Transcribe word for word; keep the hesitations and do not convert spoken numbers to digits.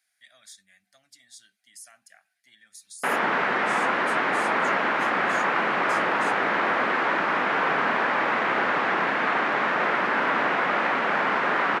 第二十年，登进士第三甲第六十四